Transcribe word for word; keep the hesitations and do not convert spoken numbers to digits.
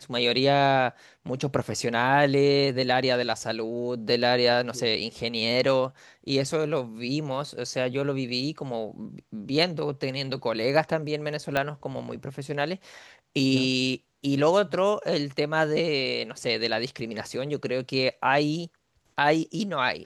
su mayoría muchos profesionales del área de la salud, del área, no sé, ingenieros, y eso lo vimos, o sea, yo lo viví como vi- viendo, teniendo colegas también venezolanos como muy profesionales, ¿Ya? y, y luego otro, el tema de, no sé, de la discriminación, yo creo que hay, hay y no hay.